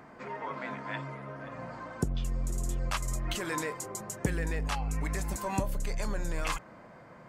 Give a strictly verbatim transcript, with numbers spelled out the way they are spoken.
for a minute, man. Killing it, feeling it. We destined for motherfucking Eminem.